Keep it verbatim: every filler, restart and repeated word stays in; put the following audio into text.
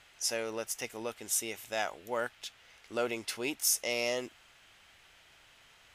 So let's take a look and see if that worked. Loading tweets, and